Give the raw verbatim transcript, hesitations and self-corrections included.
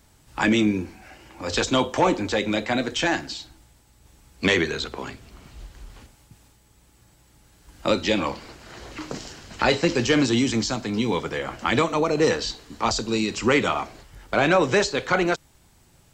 I mean, well, there's just no point in taking that kind of a chance. Maybe there's a point. Now, look, General, I think the Germans are using something new over there. I don't know what it is. Possibly it's radar. But I know this, they're cutting us